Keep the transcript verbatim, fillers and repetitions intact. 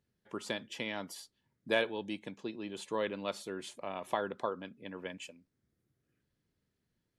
percent chance that it will be completely destroyed unless there's uh, fire department intervention.